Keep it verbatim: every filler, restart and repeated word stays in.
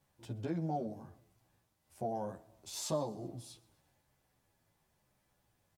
to do more for souls